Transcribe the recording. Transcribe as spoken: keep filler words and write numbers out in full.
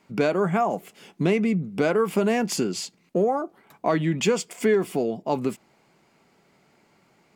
better health, maybe better finances? Or are you just fearful of the